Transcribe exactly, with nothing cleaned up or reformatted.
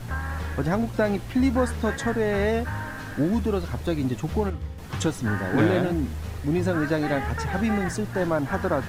어제 한국당이 필리버스터 철회에 오후 들어서 갑자기 이제 조건을 붙였습니다. 원래는 네. 문희상 의장이랑 같이 합의문 쓸 때만 하더라도